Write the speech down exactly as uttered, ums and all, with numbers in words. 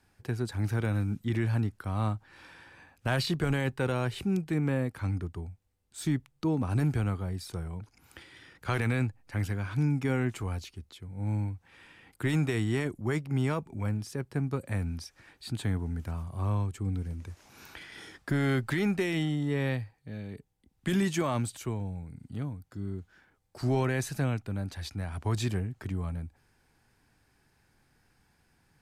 밭에서 장사라는 일을 하니까 날씨 변화에 따라 힘듦의 강도도 수입도 많은 변화가 있어요. 가을에는 장사가 한결 좋아지겠죠. 오. 그린데이의 Wake Me Up When September Ends 신청해 봅니다. 아, 좋은 노래인데. 그 그린데이의 빌리 조 암스트롱이요. 그 구월에 세상을 떠난 자신의 아버지를 그리워하는